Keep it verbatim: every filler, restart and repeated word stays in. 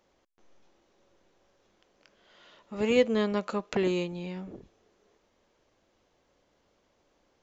вредное наколение